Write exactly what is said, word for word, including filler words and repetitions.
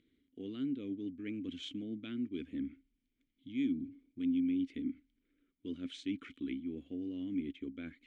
Orlando will bring but a small band with him. You, when you meet him, will have secretly your whole army at your back.